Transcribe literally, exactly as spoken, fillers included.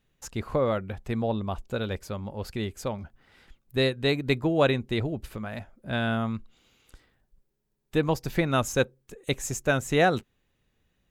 skörd till mollmattor liksom, och skriksång. Det, det, det går inte ihop för mig. Um, det måste finnas ett existentiellt